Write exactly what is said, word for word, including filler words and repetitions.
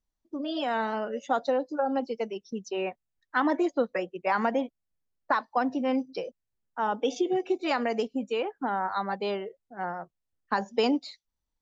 তুমি আহ সচরাচর আমরা যেটা দেখি যে আমাদের সোসাইটিতে, আমাদের সাবকন্টিনেন্টে বেশিরভাগ ক্ষেত্রে আমরা দেখি যে আহ, আমাদের হাজবেন্ড